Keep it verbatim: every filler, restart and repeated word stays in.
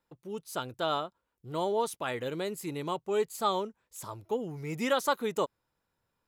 पूत सांगता, नवो स्पायडरमॅन सिनेमा पळयतसावन सामको उमेदीर आसा खंय तो.